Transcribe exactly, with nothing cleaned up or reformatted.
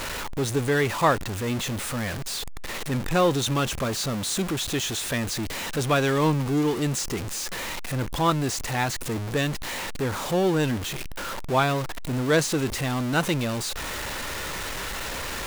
was the very heart of ancient France, impelled as much by some superstitious fancy as by their own brutal instincts, and upon this task they bent their whole energy, while in the rest of the town nothing else